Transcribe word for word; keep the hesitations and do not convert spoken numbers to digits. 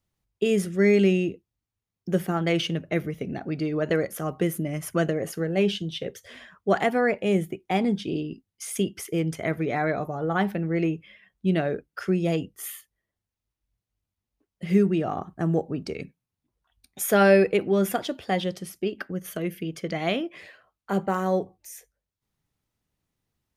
is really the foundation of everything that we do, whether it's our business, whether it's relationships, whatever it is, the energy seeps into every area of our life and really, you know, creates who we are and what we do. So it was such a pleasure to speak with Sophie today about